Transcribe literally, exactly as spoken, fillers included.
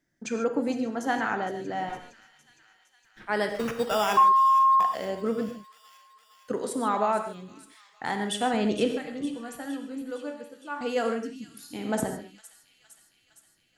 انشر لكم فيديو مثلا على ال على الفيسبوك او على جروب ترقصوا مع بعض. يعني انا مش فاهمه يعني ايه الفرق بينكم مثلا وبين بلوجر بتطلع هي اوريدي فلوس يعني مثلا.